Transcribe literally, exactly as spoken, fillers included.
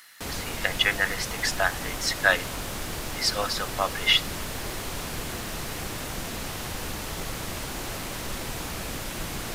A journalistic standards guide is also published.